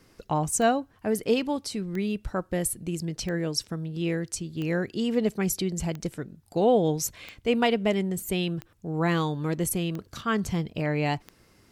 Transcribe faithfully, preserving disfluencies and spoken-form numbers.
Also, I was able to repurpose these materials from year to year. Even if my students had different goals, they might have been in the same realm or the same content area.